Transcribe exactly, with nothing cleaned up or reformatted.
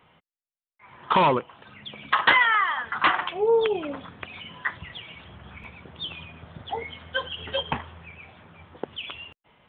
Call it. Ah! Ooh.